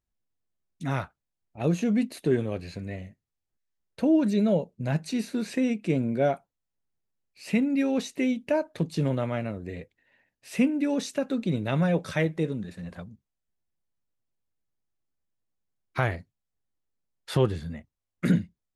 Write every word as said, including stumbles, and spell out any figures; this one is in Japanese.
あ、アウシュビッツというのはですね、当時のナチス政権が占領していた土地の名前なので、占領した時に名前を変えてるんですね、多分。はい。そうですね。